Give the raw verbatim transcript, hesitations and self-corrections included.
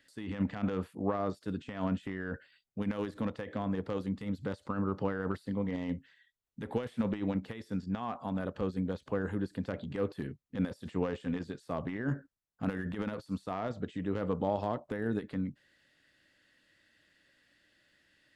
see him kind of rise to the challenge here. We know he's going to take on the opposing team's best perimeter player every single game. The question will be, when Cason's not on that opposing best player, who does Kentucky go to in that situation? Is it Sabir? I know you're giving up some size, but you do have a ball hawk there that can